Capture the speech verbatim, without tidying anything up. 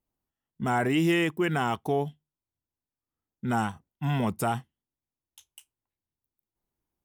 mara ihe ekwe na-akụ na mmụta.